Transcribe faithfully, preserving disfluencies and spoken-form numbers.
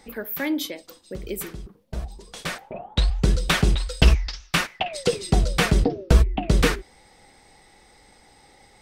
her friendship with Izzy.